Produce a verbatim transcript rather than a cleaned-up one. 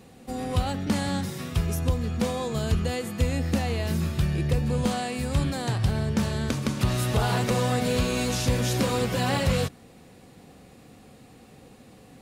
У окна исполнит молодость, дыхая, и как была юна она. В погоне ищем что-то.